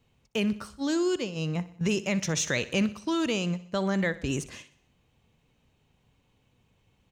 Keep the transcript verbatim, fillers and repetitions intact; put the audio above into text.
including the interest rate, including the lender fees.